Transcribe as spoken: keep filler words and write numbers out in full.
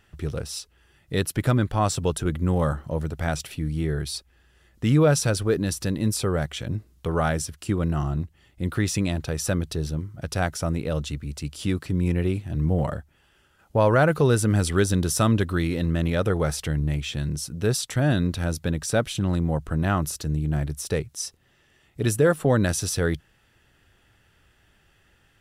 populace. It's become impossible to ignore over the past few years. The U S has witnessed an insurrection, the rise of QAnon, increasing anti-Semitism, attacks on the L G B T Q community, and more. While radicalism has risen to some degree in many other Western nations, this trend has been exceptionally more pronounced in the United States. It is therefore necessary